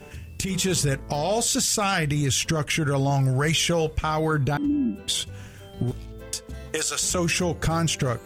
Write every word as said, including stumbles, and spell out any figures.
teaches that all society is structured along racial power dynamics. Race is a social construct